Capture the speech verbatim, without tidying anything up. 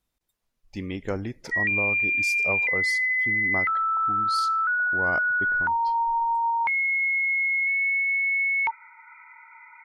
Die Megalithanlage ist auch als Finnmark Cools Quay bekannt.